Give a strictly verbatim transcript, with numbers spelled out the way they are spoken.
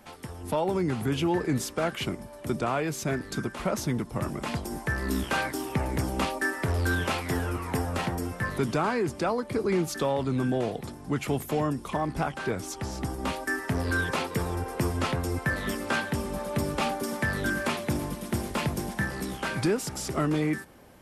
Following a visual inspection, the die is sent to the pressing department. The die is delicately installed in the mold, which will form compact discs. Discs are made